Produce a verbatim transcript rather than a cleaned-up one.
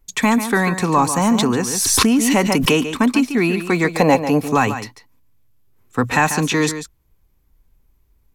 Transferring to Los Angeles, please head to Gate twenty-three for your connecting flight. For passengers